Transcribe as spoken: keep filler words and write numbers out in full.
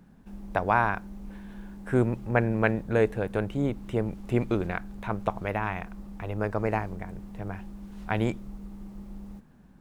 แต่ว่าคือมันมันเลยเถิดจนที่ทีมทีมอื่นอะทำต่อไม่ได้อะอันนี้มันก็ไม่ได้เหมือนกันใช่ไหมอันนี้